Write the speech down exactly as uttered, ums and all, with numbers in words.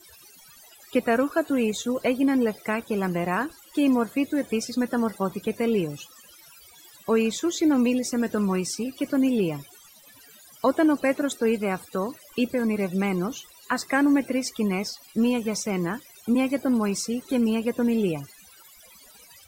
Και τα ρούχα του Ιησού έγιναν λευκά και λαμπερά και η μορφή του επίσης μεταμορφώθηκε τελείως. Ο Ιησούς συνομίλησε με τον Μωυσή και τον Ηλία. Όταν ο Πέτρος το είδε αυτό, είπε ονειρευμένος, «Ας κάνουμε τρεις σκηνές, μία για σένα, μία για τον Μωυσή και μία για τον Ηλία».